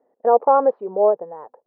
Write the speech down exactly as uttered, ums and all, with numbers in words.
And I'll promise you more than that.